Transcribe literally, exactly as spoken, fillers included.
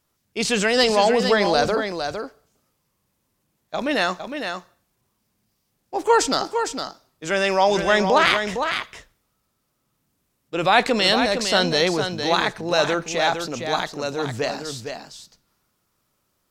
He says, is there anything wrong with wearing leather? wearing leather? Help me now. Help me now. Well, of course not. Of course not. Is there anything wrong with wearing black? wearing black? But if I come in I next come Sunday, in next with, Sunday black with black leather chaps and a black leather vest, vest,